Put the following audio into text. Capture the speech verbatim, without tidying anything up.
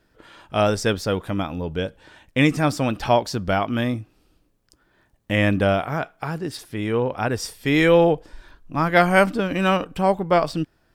Uh, this episode will come out in a little bit. Anytime someone talks about me, and uh, I, I just feel, I just feel like I have to, you know, talk about some.